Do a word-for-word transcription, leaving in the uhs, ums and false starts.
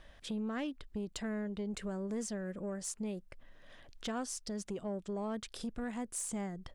She might be turned into a lizard or a snake, just as the old lodge-keeper had said.